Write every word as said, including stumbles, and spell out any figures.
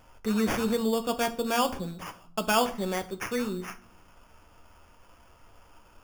Do you see him look up at the mountains, about him at the trees?